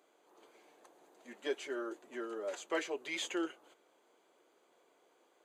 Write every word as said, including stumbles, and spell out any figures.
You'd get your, your uh, special deester